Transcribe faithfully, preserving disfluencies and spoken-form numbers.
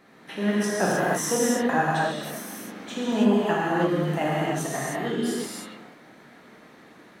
It's a considered object. Too many unwitting families are used.